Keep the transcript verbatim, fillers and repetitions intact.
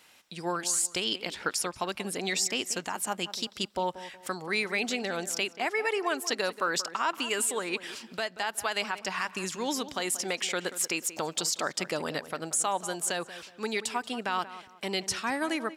your state. It hurts the Republicans in your state. So that's how they keep people from rearranging their own state. Everybody wants to go first, obviously, but that's why they have to have these rules in place to make sure that states don't just start to go in it for themselves. And so when you're talking about an entirely